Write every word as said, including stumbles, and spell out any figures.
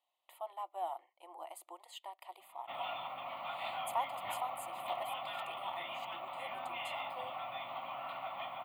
von LaVerne im U S-Bundesstaat Kalifornien. zwanzig zwanzig veröffentlichte er eine Studie mit dem Titel